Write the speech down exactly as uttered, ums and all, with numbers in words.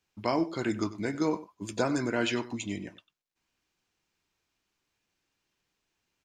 bał karygodnego w danym razie opóźnienia.